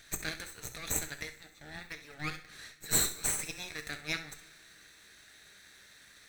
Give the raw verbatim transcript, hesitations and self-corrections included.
تستهدف إصدار سندات مقاومة باليوان في السوق الصيني لتمويل